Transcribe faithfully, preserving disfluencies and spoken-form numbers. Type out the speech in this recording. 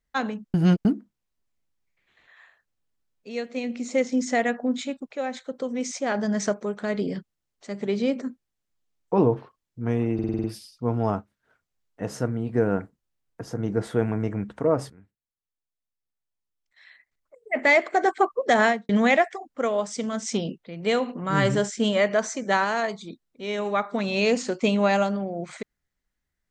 sabe? Uhum. E eu tenho que ser sincera contigo que eu acho que eu tô viciada nessa porcaria. Você acredita? Ô, louco. Mas vamos lá. Essa amiga, essa amiga sua é uma amiga muito próxima? É da época da faculdade, não era tão próxima assim, entendeu? Mas Uhum. assim, é da cidade, eu a conheço, eu tenho ela no